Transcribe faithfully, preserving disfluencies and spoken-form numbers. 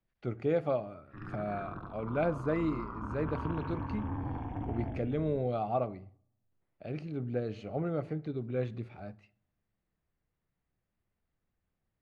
تركيا. ف... فاقول لها ازاي ازاي ده فيلم تركي وبيتكلموا عربي؟ قالت لي دوبلاج. عمري ما فهمت دوبلاج دي في حياتي.